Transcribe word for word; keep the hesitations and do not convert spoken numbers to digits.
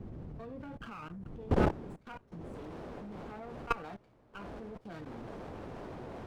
Oliver Kahn gave up his captaincy to Michael Ballack after returning.